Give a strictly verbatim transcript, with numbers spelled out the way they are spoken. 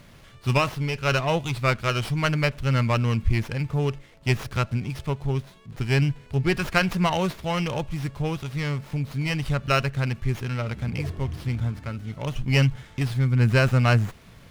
So war es mir gerade auch, ich war gerade schon mal in der Map drin, dann war nur ein P S N-Code, jetzt ist gerade ein X P-Code drin. Probiert das Ganze mal aus, Freunde, ob diese Codes auf jeden Fall funktionieren. Ich habe leider keine P S N und leider keine Xbox, deswegen kann ich das Ganze nicht ausprobieren. Ist auf jeden Fall eine sehr, sehr nice